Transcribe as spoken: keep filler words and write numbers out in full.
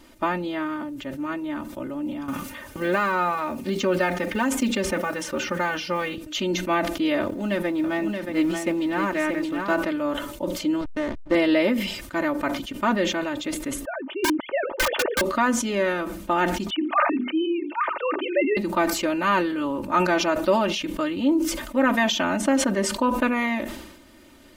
Spania, Germania, Polonia. La Liceul de Arte Plastice se va desfășura joi, cinci martie, un eveniment, un eveniment de diseminare a rezultatelor obținute de elevi care au participat deja la aceste stagii. Ocazie participanții educațional, angajatori și părinți vor avea șansa să descopere